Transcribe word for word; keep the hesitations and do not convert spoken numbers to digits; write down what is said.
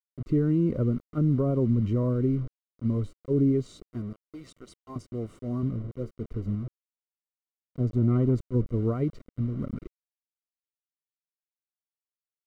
The tyranny of an unbridled majority, the most odious and least responsible form of despotism, has denied us both the right and the remedy.